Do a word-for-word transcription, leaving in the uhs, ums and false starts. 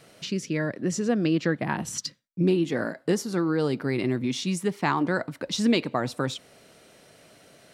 She's here. This is a major guest. Major. This was a really great interview. She's the founder of, she's a makeup artist first.